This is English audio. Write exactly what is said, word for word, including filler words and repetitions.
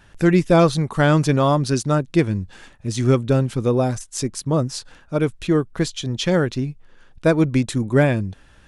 Thirty thousand crowns in alms is not given, as you have done for the last six months, out of pure Christian charity. That would be too grand.